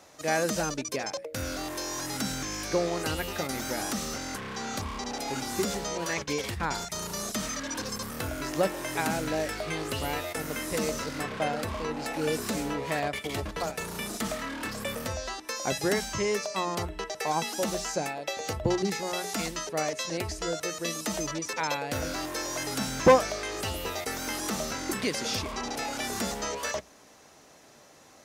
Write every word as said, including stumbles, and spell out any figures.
Got a zombie guy going on a coney ride, but he fishes when I get high. He's lucky I let him ride on the pegs of my bike, but it's good to have for a fight. I ripped his arm off of his side, the bullies run in fright, snakes slithering through his eyes, but who gives a shit?